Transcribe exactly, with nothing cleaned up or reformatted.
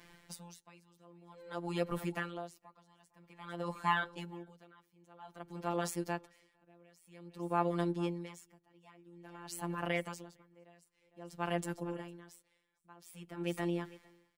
als seus països del món. Avui, aprofitant les poques hores que em queden a Doha, he volgut anar fins a l'altra punta de la ciutat a veure si em trobava un ambient més qatarià, lluny de les samarretes, les banderes i els barrets de coloraines. Balsi també tenia